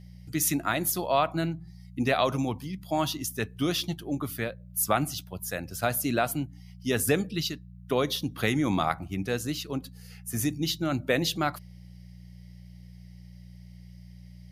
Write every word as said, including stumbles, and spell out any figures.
ein bisschen einzuordnen. In der Automobilbranche ist der Durchschnitt ungefähr zwanzig Prozent. Das heißt, sie lassen hier sämtliche deutschen Premium-Marken hinter sich und sie sind nicht nur ein Benchmark